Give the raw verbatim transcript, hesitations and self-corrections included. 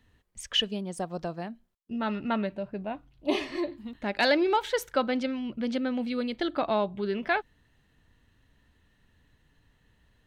Skrzywienie zawodowe. Mamy, mamy to chyba. Tak, ale mimo wszystko będziemy, będziemy mówiły nie tylko o budynkach,